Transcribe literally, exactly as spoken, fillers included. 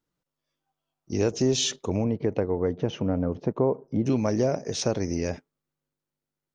Idatziz komuniketako gaitasuna neurtzeko hiru maila ezarri dira.